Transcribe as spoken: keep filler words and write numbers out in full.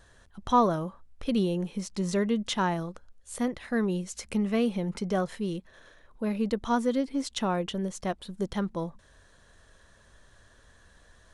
Apollo, pitying his deserted child, sent Hermes to convey him to Delphi, where he deposited his charge on the steps of the temple.